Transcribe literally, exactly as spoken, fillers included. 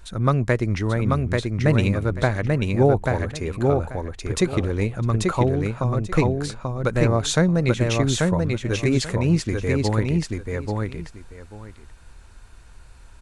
Among bedding geraniums, among bedding geraniums, many have a bad, many raw quality of raw quality, particularly among cold, hard pinks. But there are so many to choose from that these can easily be avoided.